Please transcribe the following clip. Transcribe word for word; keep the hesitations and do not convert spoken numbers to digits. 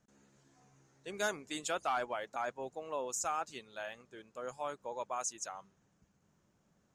點解唔變咗大圍大埔公路沙田嶺段對開嗰個巴士站